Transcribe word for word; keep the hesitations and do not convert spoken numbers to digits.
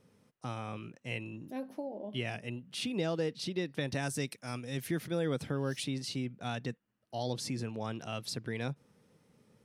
Um, and oh, cool. Yeah. And she nailed it. She did fantastic. Um, if you're familiar with her work, she, she, uh, did all of season one of Sabrina.